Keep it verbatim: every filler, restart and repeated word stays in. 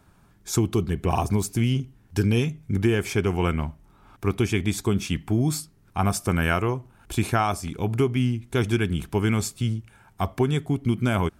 Jsou to dny bláznoství, dny, kdy je vše dovoleno. Protože když skončí půst a nastane jaro, přichází období každodenních povinností a poněkud nutného